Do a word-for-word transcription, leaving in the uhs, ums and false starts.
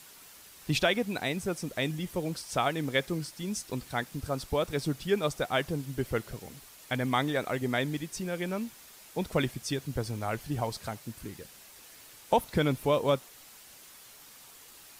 Die steigenden Einsatz- und Einlieferungszahlen im Rettungsdienst und Krankentransport resultieren aus der alternden Bevölkerung, einem Mangel an Allgemeinmedizinerinnen und qualifiziertem Personal für die Hauskrankenpflege. Oft können vor Ort